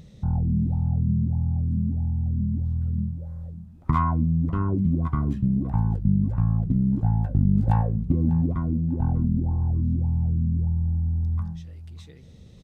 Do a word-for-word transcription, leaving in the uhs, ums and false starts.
Shaky, shaky.